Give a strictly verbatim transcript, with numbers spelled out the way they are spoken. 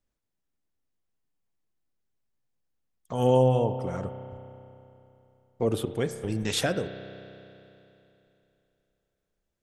Oh, claro. Por supuesto. In the Shadow.